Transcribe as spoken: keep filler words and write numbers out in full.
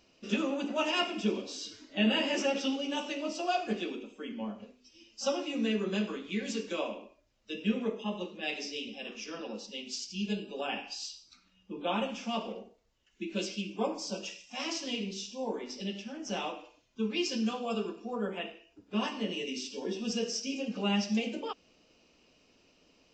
to do with what happened to us. And that has absolutely nothing whatsoever to do with the free market. Some of you may remember years ago, the New Republic magazine had a journalist named Stephen Glass who got in trouble because he wrote such fascinating stories, and it turns out the reason no other reporter had gotten any of these stories was that Stephen Glass made them up.